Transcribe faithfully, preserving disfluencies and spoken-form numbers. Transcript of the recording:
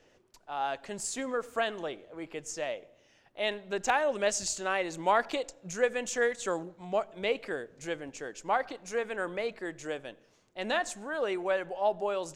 uh, consumer-friendly, we could say. And the title of the message tonight is Market-Driven Church or Maker-Driven Church. Market-driven or maker-driven. And that's really what it all boils